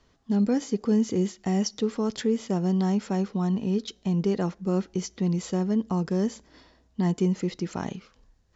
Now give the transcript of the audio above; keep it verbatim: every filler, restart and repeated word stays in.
Number sequence is S two four three seven nine five one H and date of birth is twenty-seven August nineteen fifty-five.